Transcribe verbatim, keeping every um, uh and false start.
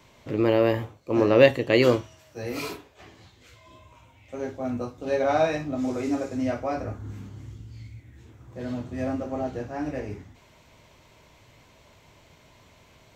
Primera vez, como la vez que cayó. Sí. Porque cuando estuve grave, la hemoglobina le tenía cuatro. Pero me estuvieron dando bolas de sangre y